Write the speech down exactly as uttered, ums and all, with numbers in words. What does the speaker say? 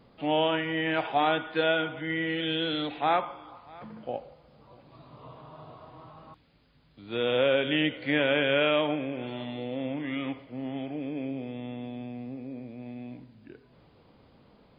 الصيحة بالحق ذلك يوم الخروج